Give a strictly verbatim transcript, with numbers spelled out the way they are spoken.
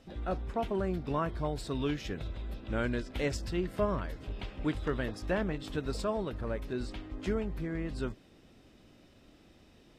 a propylene glycol solution known as S T five, which prevents damage to the solar collectors during periods of